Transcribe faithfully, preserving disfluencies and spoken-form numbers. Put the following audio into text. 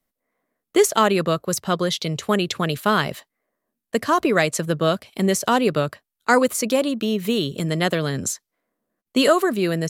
This audiobook was published in twenty twenty-five. The copyrights of the book and this audiobook are with Szegedi B V in the Netherlands. The overview in this